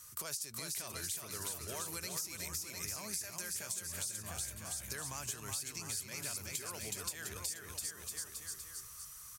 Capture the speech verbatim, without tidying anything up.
Quested new colors for their award-winning seating. They always have their customers in mind. Their modular seating is made out of durable materials.